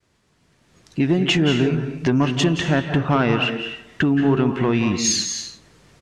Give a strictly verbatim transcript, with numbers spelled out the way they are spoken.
Eventually, the merchant had to hire two more employees.